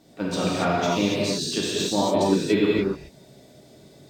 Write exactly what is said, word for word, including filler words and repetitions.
Depends on college campus, just as long as the bigger